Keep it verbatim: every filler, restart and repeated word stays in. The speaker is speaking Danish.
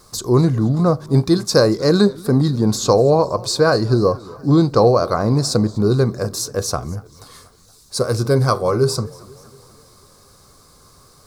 onde luner, en deltager i alle familiens sorger og besværligheder, uden dog at regne som et medlem af, af samme. Så altså den her rolle som